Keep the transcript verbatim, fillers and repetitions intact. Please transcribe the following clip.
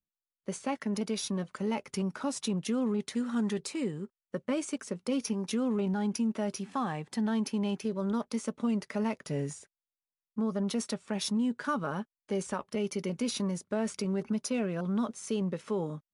The second edition of Collecting Costume Jewelry two hundred two, The Basics of Dating Jewelry nineteen thirty-five to nineteen eighty will not disappoint collectors. More than just a fresh new cover, this updated edition is bursting with material not seen before.